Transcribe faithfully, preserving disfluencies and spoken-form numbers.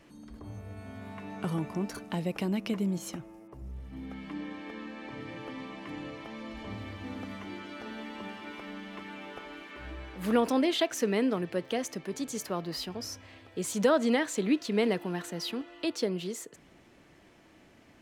Rencontre avec un académicien. Vous l'entendez chaque semaine dans le podcast Petite Histoire de Science, et si d'ordinaire c'est lui qui mène la conversation, Étienne Gis